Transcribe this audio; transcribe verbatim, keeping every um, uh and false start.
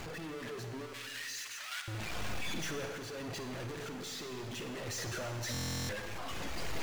period is each representing a different stage in Eschaton's career.